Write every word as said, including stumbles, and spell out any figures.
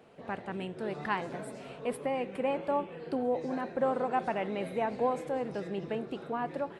Departamento de Caldas. Este decreto tuvo una prórroga para el mes de agosto del dos mil veinticuatro